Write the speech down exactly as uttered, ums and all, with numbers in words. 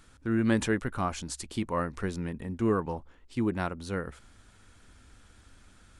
The rudimentary precautions to keep our imprisonment endurable he would not observe.